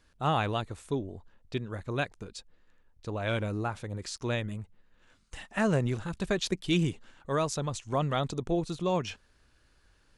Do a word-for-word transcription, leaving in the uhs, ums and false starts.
I, like a fool, didn't recollect that, till I heard her laughing and exclaiming, "Ellen, you'll have to fetch the key, or else I must run round to the porter's lodge."